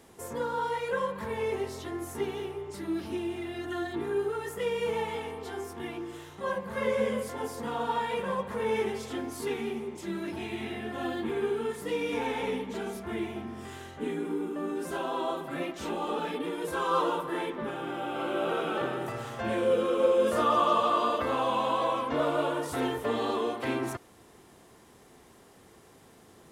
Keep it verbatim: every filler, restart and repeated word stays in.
Night, all Christians sing to hear the news the angels bring. On Christmas night, all Christians sing to hear the news the angels bring. News of great joy, news of great mirth, news of our merciful King.